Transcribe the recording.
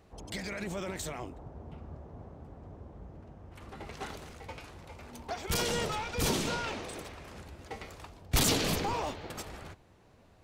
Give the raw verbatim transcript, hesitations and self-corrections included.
Get ready for the next round.